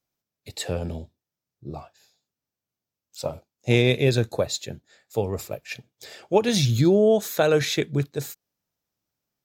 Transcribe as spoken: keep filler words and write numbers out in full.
eternal life. So here is a question for reflection. What does your fellowship with the